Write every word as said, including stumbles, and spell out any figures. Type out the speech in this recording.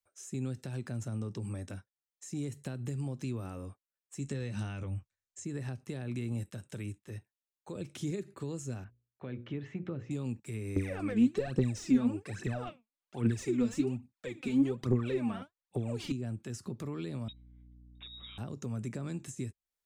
si no estás alcanzando tus metas, si estás desmotivado, si te dejaron, si dejaste a alguien y estás triste, cualquier cosa, cualquier situación que amerite atención, que sea, por decirlo así, un pequeño problema o un gigantesco problema, automáticamente si